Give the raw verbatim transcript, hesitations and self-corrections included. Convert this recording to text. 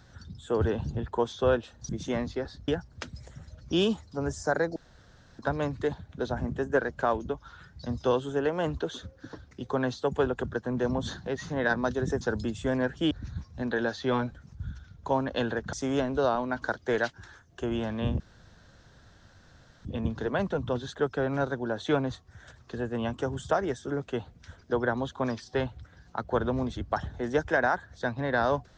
sobre el costo de eficiencias y donde se está regulando los agentes de recaudo en todos sus elementos, y con esto pues lo que pretendemos es generar mayores servicios de energía en relación con el recibiendo, dada una cartera que viene en incremento. Entonces creo que hay unas regulaciones que se tenían que ajustar, y esto es lo que logramos con este acuerdo municipal. Es de aclarar, se han generado